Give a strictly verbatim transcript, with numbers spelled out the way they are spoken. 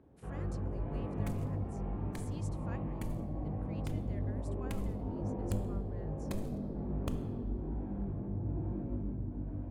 frantically waved their hands, ceased firing, and greeted their erstwhile enemies as comrades.